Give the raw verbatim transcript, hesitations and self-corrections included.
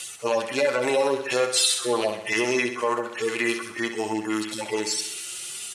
Uh, do you have any other tips for like daily productivity for people who do someplace